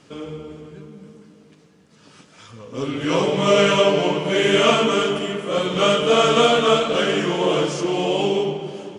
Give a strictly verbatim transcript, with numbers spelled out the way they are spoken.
اليوم يوم القيامة فلا لنا أيها الشعوب